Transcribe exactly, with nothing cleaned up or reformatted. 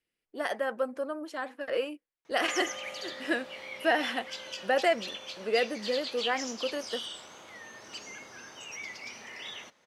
لأ ده بنطلون مش عارفة إيه، لأ فبدأت بجد دماغي بتوجعني من كتر التف